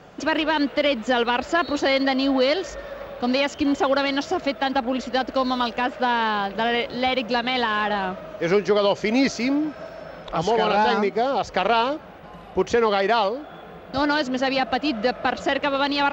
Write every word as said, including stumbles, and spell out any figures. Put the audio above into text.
Va arribar amb tretze al Barça, procedent de Newells. Com deies, Quim, segurament no s'ha fet tanta publicitat com en el cas de l'Eric Lamela ara. És un jugador finíssim, amb molt bona tècnica, esquerrà, potser no gaire alt. No, no, és més aviat petit. Per cert que va venir a